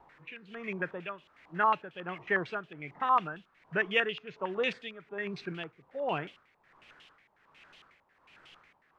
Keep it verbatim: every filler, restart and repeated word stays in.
meaning that they don't, not that they don't share something in common, but yet it's just a listing of things to make the point.